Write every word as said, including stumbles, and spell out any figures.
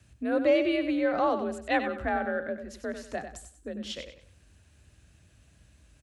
No baby of a year old was ever prouder of his first steps than Shafe.